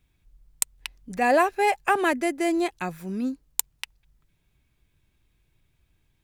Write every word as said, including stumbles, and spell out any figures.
Da la ƒe amadede nye avumi.